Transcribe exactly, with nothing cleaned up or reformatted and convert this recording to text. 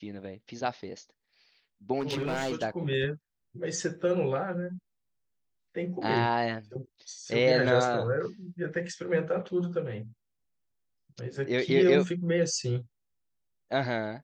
velho. Fiz a festa. Bom Pô, eu não demais sou de da conta. comer, mas você estando lá, né? Tem que comer. Ah, Se eu, se eu é, viajasse pra não. lá, eu ia ter que experimentar tudo também. Mas Eu, aqui eu, eu eu, fico meio assim. aham.